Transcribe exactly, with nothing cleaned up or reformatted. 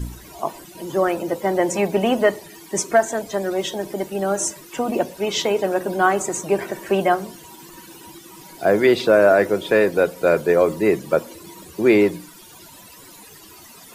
of enjoying independence. You believe that this present generation of Filipinos truly appreciate and recognize this gift of freedom? I wish uh, I could say that uh, they all did, but we